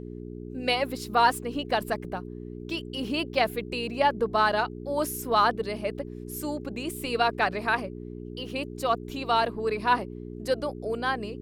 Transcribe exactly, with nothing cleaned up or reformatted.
ਮੈਂ ਵਿਸ਼ਵਾਸ ਨਹੀਂ ਕਰ ਸਕਦਾ ਕੀ ਇਹ ਕੈਫੇਟੇਰੀਆ ਦੁਬਾਰਾ ਉਸ ਸੁਆਦ ਰਹਿਤ ਸੂਪ ਦੀ ਸੇਵਾ ਕਰ ਰਿਹਾ ਹੈ। ਇਹ ਚੌਥੀ ਵਾਰ ਹੋ ਰਿਹਾ ਹੈ ਜਦੋਂ ਉਨ੍ਹਾਂ ਨੇ